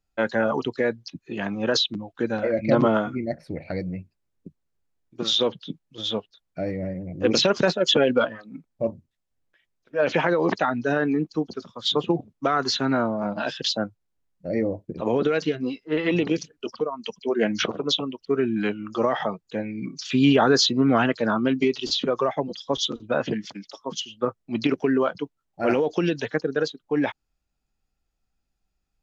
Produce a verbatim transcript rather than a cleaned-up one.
كاوتوكاد يعني رسم وكده، ايوه كاد انما وثري دي ماكس والحاجات دي. بالظبط بالظبط. ايوه ايوه بس ويب. انا كنت اسالك سؤال بقى يعني، اتفضل. يعني في حاجه وقفت عندها ان انتوا بتتخصصوا بعد سنه اخر سنه. ايوه طب هو دلوقتي يعني ايه اللي بيفرق دكتور عن دكتور؟ يعني مش المفروض مثلا دكتور ال- الجراحه كان في عدد سنين معينه كان عمال بيدرس فيها جراحه متخصص بقى في ال- في التخصص ده ومديله كل وقته، ولا انا هو كل الدكاتره درست كل